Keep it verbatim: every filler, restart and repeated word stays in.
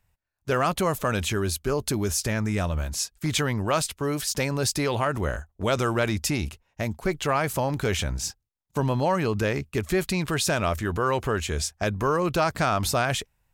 Their outdoor furniture is built to withstand the elements, featuring rust-proof stainless steel hardware, weather-ready teak, and quick-dry foam cushions. For Memorial Day, get fifteen percent off your Burrow purchase at burrow dot com slash